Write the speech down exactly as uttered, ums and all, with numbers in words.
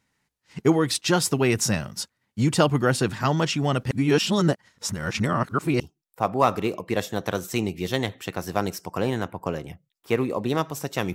It works just the way it sounds. You tell Progressive how much you want to pay. Fabuła gry opiera się na tradycyjnych wierzeniach przekazywanych z pokolenia na pokolenie. Kieruj obiema postaciami,